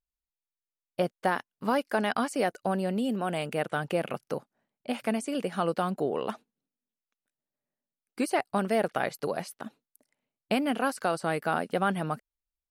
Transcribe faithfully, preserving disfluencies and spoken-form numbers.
Että vaikka ne asiat on jo niin moneen kertaan kerrottu, ehkä ne silti halutaan kuulla. Kyse on vertaistuesta. Ennen raskausaikaa ja vanhemmaksi